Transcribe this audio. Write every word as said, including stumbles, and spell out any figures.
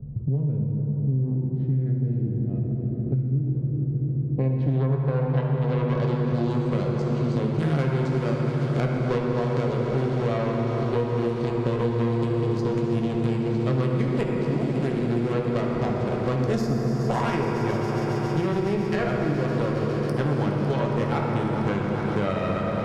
woman who she is a, uh, a doula. And she was on the phone talking to one of my other doula friends, and she was like, yeah, I go to that, I have to wait like that, like forty-four hours, go through, take photos, go through social media pages. I'm like, you can do things when you're like about content. Like, this is wild, yes. You know what I mean? Everyone does it. Everyone, well, okay, I think that, uh,